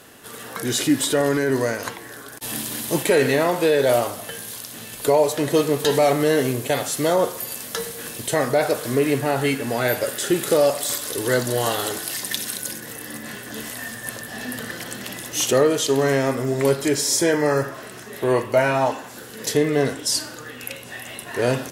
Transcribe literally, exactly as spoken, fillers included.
Just keep stirring it around. Okay, now that uh, garlic's been cooking for about a minute, you can kind of smell it. And turn it back up to medium-high heat. I'm going to add about two cups of red wine. Stir this around, and we'll let this simmer for about ten minutes. Okay?